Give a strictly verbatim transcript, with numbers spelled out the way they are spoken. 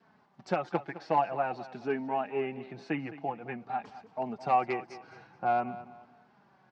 The telescopic sight allows us to zoom right in. You can see your point of impact on the target. Um,